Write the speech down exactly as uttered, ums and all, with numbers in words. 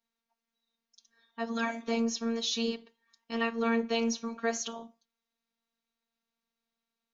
I've learned things from the sheep, and I've learned things from Crystal.